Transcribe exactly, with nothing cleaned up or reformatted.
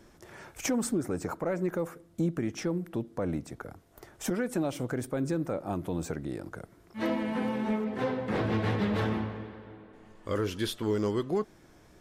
В чем смысл этих праздников и при чем тут политика? В сюжете нашего корреспондента Антона Сергеенко. Рождество и Новый год